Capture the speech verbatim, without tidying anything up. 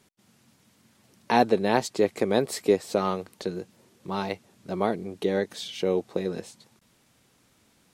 Add the Nastya Kamenskih song to my The Martin Garrix Show playlist.